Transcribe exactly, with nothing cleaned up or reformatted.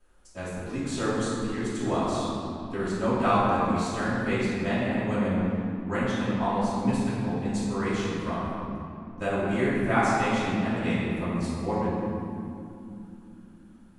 As the bleak surface appears to us, there is no doubt that these stern-faced men and women wrenched an almost mystical inspiration from, that a weird fascination emanated from this orbit.